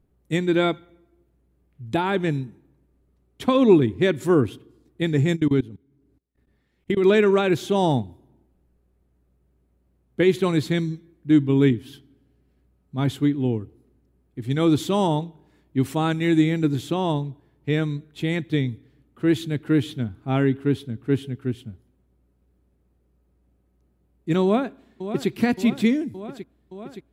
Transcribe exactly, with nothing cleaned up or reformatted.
ended up diving totally headfirst into Hinduism. He would later write a song based on his Hindu beliefs, My Sweet Lord. If you know the song, you'll find near the end of the song him chanting, Krishna, Krishna, Hare Krishna, Krishna, Krishna. You know what? What? It's a catchy what? tune. What? It's a, what? It's a